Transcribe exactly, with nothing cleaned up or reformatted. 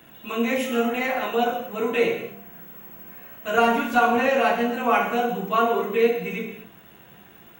Mangesh Narude, Amar Varute, Raju Jambhale, Rajendra Wadkar, Bhupal Varute, Dilip